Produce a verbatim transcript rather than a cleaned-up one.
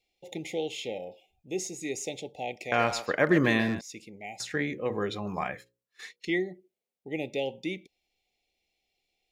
Self-Control Show. This is the essential podcast for every man seeking mastery over his own life. Here, we're going to delve deep